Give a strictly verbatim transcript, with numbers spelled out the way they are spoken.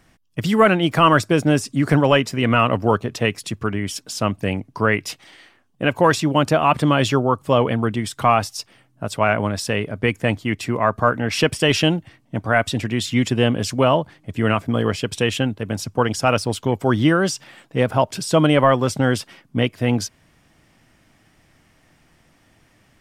If you run an e-commerce business, you can relate to the amount of work it takes to produce something great. And of course, you want to optimize your workflow and reduce costs. That's why I want to say a big thank you to our partner, ShipStation, and perhaps introduce you to them as well. If you are not familiar with ShipStation, they've been supporting Side Hustle School for years. They have helped so many of our listeners make things